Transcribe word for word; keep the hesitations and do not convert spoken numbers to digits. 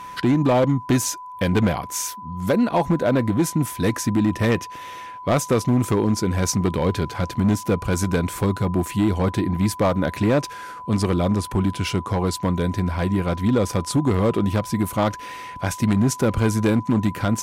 stehen bleiben bis Ende März. Wenn auch mit einer gewissen Flexibilität. Was das nun für uns in Hessen bedeutet, hat Ministerpräsident Volker Bouffier heute in Wiesbaden erklärt. Unsere landespolitische Korrespondentin Heidi Radwilas hat zugehört und ich habe sie gefragt, was die Ministerpräsidenten und die Kanzlerin